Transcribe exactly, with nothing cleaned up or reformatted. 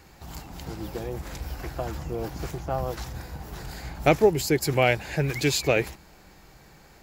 What are you getting besides the chicken salad? I'd probably stick to mine and just like